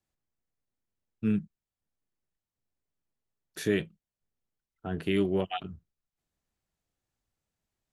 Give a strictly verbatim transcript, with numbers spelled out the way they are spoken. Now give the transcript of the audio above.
Mm, sì, anche io uguale.